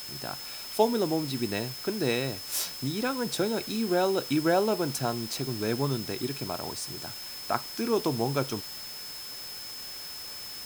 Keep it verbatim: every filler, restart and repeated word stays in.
포뮬러 모음집이네. 근데 니랑은 전혀 irrele- irrelevant한 책은 왜 보는데? 이렇게 말하고 있습니다. 딱 들어도 뭔가 좀